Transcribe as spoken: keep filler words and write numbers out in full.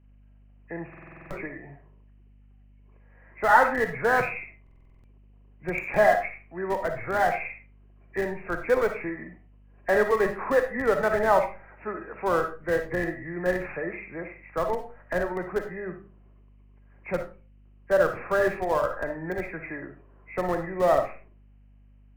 infirmity. So as we address this text, we will address infertility, and it will equip you, if nothing else, for, for the day that you may face this struggle, and it will equip you to better pray for and minister to someone you love